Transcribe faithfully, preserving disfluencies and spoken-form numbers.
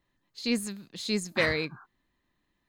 She's v she's very